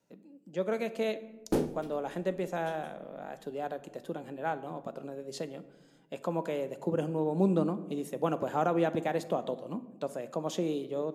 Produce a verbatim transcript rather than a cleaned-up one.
Yo creo que es que cuando la gente empieza a estudiar arquitectura en general, ¿no? O patrones de diseño, es como que descubres un nuevo mundo, ¿no? Y dices, bueno, pues ahora voy a aplicar esto a todo, ¿no? Entonces, es como si yo